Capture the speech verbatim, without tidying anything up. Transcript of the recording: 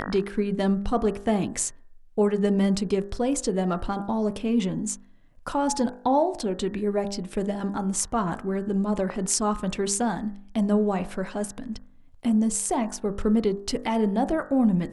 decreed them public thanks, ordered the men to give place to them upon all occasions, caused an altar to be erected for them on the spot where the mother had softened her son and the wife her husband, and the sex were permitted to add another ornament